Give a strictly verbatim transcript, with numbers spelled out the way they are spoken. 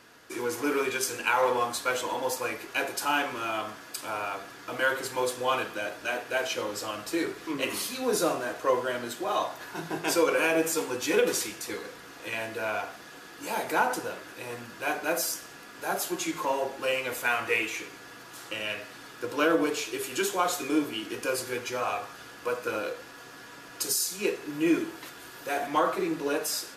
It was literally just an hour-long special, almost like, at the time, um, uh, America's Most Wanted, that, that, that show was on too. Mm-hmm. And he was on that program as well. So it added some legitimacy to it. And uh, yeah, I got to them. And that, that's, that's what you call laying a foundation. And the Blair Witch, if you just watch the movie, it does a good job. But the to see it new, that marketing blitz